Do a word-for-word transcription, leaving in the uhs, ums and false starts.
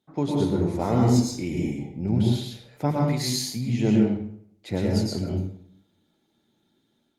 Pus da belufants e nus fan pis dischen ch'els a nus.